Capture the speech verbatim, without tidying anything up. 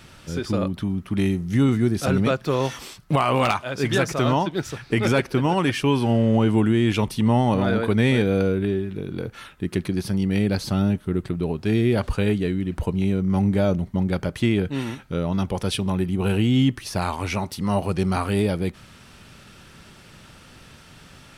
C'est tout, ça. Tout, tous les vieux, vieux dessins animés. Albator. Ouais, voilà, ah, c'est exactement. Bien ça, hein, c'est bien ça. Exactement. Les choses ont évolué gentiment. Ouais, on ouais, connaît ouais. Euh, les, les, les quelques dessins animés, la cinq, le Club Dorothée. Après, il y a eu les premiers mangas, donc manga papier, mmh. euh, en importation dans les librairies. Puis ça a gentiment redémarré avec